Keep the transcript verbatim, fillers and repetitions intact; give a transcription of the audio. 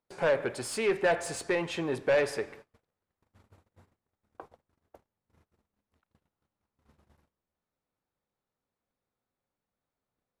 paper to see if that suspension is basic.